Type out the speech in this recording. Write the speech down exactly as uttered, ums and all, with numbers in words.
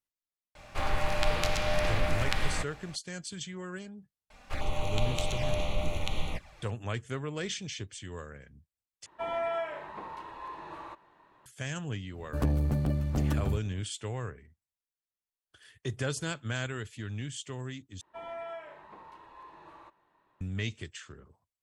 Don't like the circumstances you are in? Tell a new story. Don't like the relationships you are in? Family you are in? Tell a new story. It does not matter if your new story is make it true.